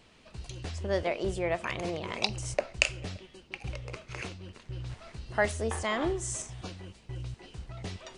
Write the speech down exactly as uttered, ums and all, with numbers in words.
so that they're easier to find in the end. Parsley stems.